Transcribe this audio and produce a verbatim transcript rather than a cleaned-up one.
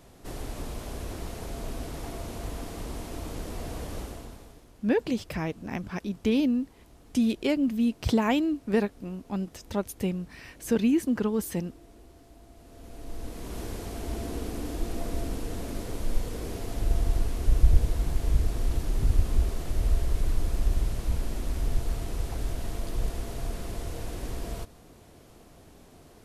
Möglichkeiten, ein paar Ideen, die irgendwie klein wirken und trotzdem so riesengroß sind.